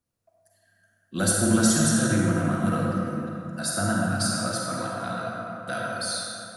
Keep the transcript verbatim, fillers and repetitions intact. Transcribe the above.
Les poblacions que viuen a Mangrove estan amenaçades per la plaga d'arres.